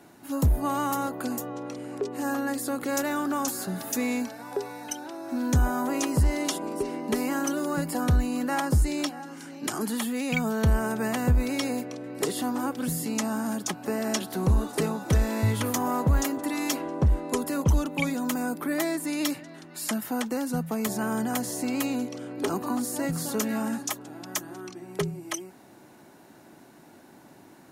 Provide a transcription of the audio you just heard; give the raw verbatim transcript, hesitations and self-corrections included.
Fofoca, ela só quer o nosso fim. Não existe, nem a lua é tão linda assim. Não desvia o olhar, baby. Deixa-me apreciar de perto o teu beijo. Fogo entre o teu corpo e o meu crazy. Safadeza paisana assim, não consegue olhar.